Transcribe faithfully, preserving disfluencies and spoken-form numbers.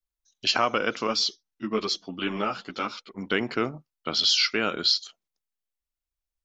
Ich habe etwas über das Problem nachgedacht und denke, dass es schwer ist.